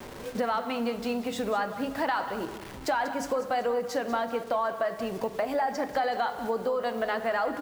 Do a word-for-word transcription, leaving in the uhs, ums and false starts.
जवाब में Indian team की शुरुआत भी खराब रही। चार के स्कोर पर रोहित शर्मा के तौर पर टीम को पहला झटका लगा। वो दो रन बनाकर आउट